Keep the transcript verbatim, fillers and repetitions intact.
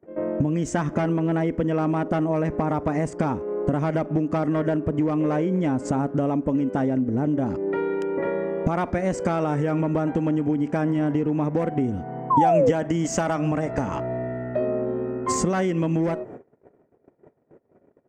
mengisahkan mengenai penyelamatan oleh para P S K terhadap Bung Karno dan pejuang lainnya saat dalam pengintaian Belanda. Para P S K lah yang membantu menyembunyikannya di rumah bordil yang jadi sarang mereka. Selain membuat